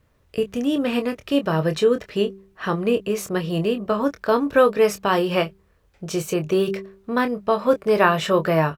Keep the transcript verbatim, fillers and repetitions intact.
इतनी मेहनत के बावजूद भी हमने इस महीने बहुत कम प्रोग्रेस पाई है जिसे देख मन बहुत निराश हो गया।